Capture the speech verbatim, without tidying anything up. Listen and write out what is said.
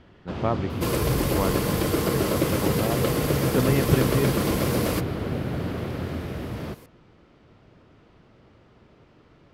na fábrica, também aprender.